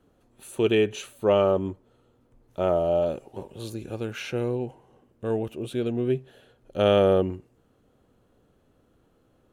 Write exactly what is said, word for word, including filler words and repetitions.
footage from, uh, what was the other show? Or what was the other movie? Um,